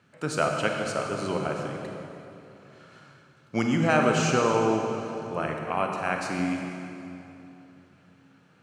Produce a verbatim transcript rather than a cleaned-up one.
Check this out, check this out. This is what I think. When you have a show like Odd Taxi,